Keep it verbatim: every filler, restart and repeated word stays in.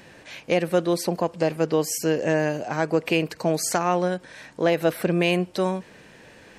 Erva doce, um copo de erva doce, uh, água quente com sal, leva fermento.